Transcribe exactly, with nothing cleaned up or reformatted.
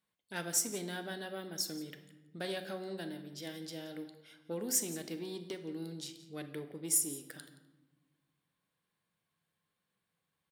Abasibe n'abaana b'amasomero balya kawunga na bijanjaalo oluusi nga tebiyidde bulungi wadde okubisiika.